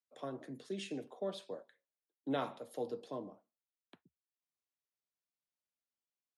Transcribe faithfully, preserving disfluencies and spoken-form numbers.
upon completion of coursework, not a full diploma.